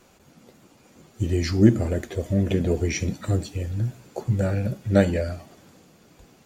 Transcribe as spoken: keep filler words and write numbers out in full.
Il est joué par l'acteur anglais d'origine indienne Kunal Nayyar.